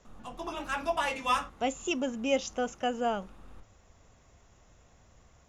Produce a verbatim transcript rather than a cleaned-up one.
Спасибо, Сбер, что сказал.